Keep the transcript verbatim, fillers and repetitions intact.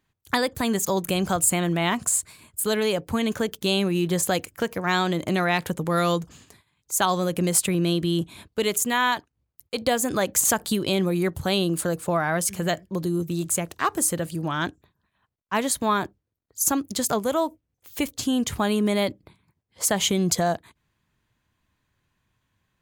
I like playing this old game called Sam and Max. It's literally a point-and-click game where you just, like, click around and interact with the world, solve, like, a mystery maybe. But it's not, it doesn't, like, suck you in where you're playing for, like, four hours because that will do the exact opposite of you want. I just want some, just a little fifteen, twenty-minute session to